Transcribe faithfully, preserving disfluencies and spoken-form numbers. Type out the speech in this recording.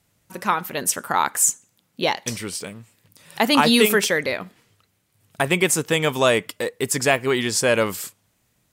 the confidence for Crocs yet. Interesting. I think I you think, for sure do. I think it's a thing of like, it's exactly what you just said of